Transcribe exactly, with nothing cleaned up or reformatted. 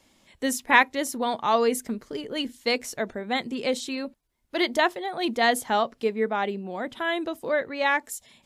This practice won't always completely fix or prevent the issue, but it definitely does help give your body more time before it reacts